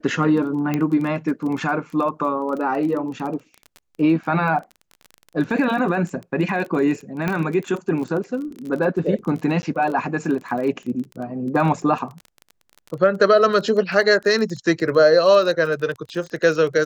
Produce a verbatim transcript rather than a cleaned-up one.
تشير نيروبي ماتت ومش عارف لقطه وداعيه ومش عارف ايه. فانا الفكره ان انا بنسى، فدي حاجه كويسه ان انا لما جيت شفت المسلسل بدات فيه كنت ناسي بقى الاحداث اللي اتحرقت لي دي، يعني ده مصلحه. فانت بقى لما تشوف الحاجه تاني تفتكر بقى ايه، اه ده كان ده انا كنت شفت كذا وكذا